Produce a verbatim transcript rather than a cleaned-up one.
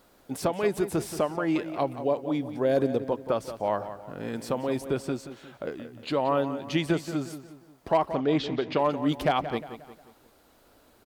In some ways, it's a summary of what we've read in the book thus far. In some ways, this is uh, John, Jesus' proclamation, but John recapping